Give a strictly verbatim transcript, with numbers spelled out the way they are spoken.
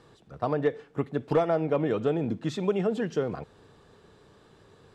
다만 이제 그렇게 이제 불안한 감을 여전히 느끼신 분이 현실적으로 많.